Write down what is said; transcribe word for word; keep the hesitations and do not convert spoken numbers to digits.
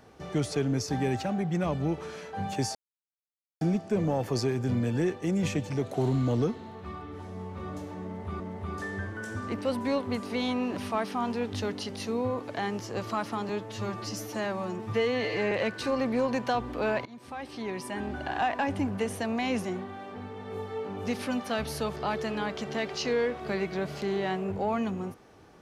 gösterilmesi gereken bir bina. Bu kesinlikle muhafaza edilmeli, en iyi şekilde korunmalı. It was built between five hundred thirty-two and five hundred thirty-seven. They uh, actually built it up uh, in five years, and I, I think that's amazing. Different types of art and architecture, calligraphy and ornaments.